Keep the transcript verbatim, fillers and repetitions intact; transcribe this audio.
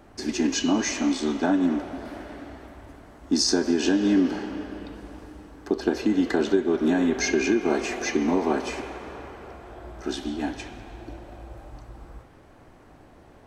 Z wdzięcznością, z oddaniem i z zawierzeniem potrafili każdego dnia je przeżywać, przyjmować, rozwijać.